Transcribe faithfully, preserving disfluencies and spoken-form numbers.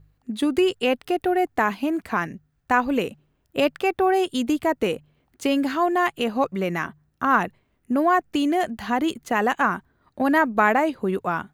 ᱡᱩᱫᱤ ᱮᱴᱠᱮᱴᱚᱲᱮ ᱛᱟᱦᱮᱸᱱ ᱠᱷᱟᱱ ᱛᱟᱦᱞᱮ ᱮᱴᱠᱮᱴᱚᱲᱮ ᱤᱫᱤᱠᱟᱛᱮ ᱪᱮᱸᱜᱷᱟᱣᱱᱟ ᱮᱦᱚᱵ ᱞᱮᱱᱟ ᱟᱨ ᱱᱚᱣᱟ ᱛᱤᱱᱟᱹᱜ ᱫᱷᱟᱹᱨᱤᱡ ᱪᱟᱞᱟᱜᱼᱟ ᱚᱱᱟ ᱵᱟᱰᱟᱭ ᱦᱳᱭᱳᱜᱼᱟ ᱾